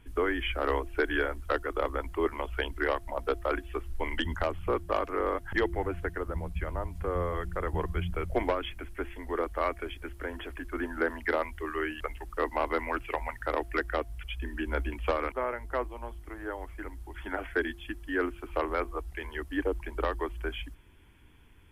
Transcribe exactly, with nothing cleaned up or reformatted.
doi și are o serie întreagă de aventuri. Nu o să intru acum în detalii să spun din casă, dar e o poveste, cred, emoționantă, care vorbește cumva și despre singurătate și despre incertitudinile migrantului, pentru că avem mulți români care au plecat, știm bine, din țară. Dar în cazul nostru e un film cu final fericit, el se salvează prin iubire, prin dragoste și